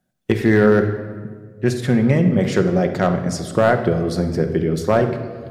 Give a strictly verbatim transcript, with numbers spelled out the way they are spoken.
If you're just tuning in, make sure to like, comment, and subscribe. Do all those things that videos like.